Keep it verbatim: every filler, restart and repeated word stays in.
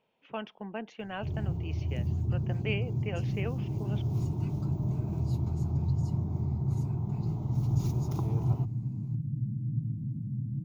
fonts convencionals de notícies, però també té els seus corresponents.